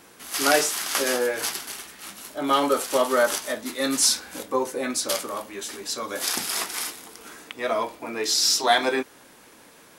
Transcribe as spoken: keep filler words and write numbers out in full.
nice uh, amount of bubble wrap at the ends, at both ends of it, obviously, so that, you know, when they slam it in.